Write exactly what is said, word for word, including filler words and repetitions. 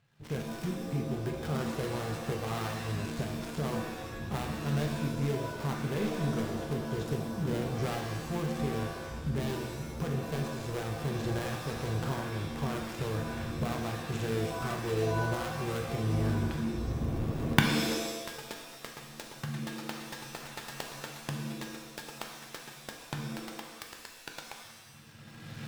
that people because they want to survive in a sense. So uh, unless you deal with population growth, which is the, the driving force here, then putting fences around things in Africa and calling them parks or wildlife preserves probably will not work in the end.